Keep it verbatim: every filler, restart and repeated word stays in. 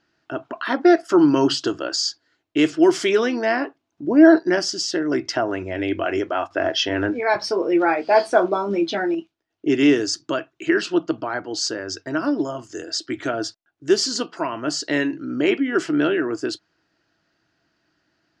Uh, I bet for most of us, if we're feeling that, we aren't necessarily telling anybody about that, Shannon. You're absolutely right. That's a lonely journey. It is, but here's what the Bible says, and I love this because this is a promise, and maybe you're familiar with this.